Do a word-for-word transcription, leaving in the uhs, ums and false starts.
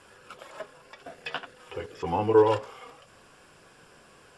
Take the thermometer off.